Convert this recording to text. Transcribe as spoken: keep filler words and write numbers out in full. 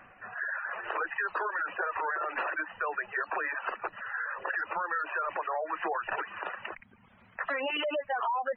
Let's get a perimeter set up around this building here, please. Let's get a perimeter set up under all the doors, please. We're going to get all the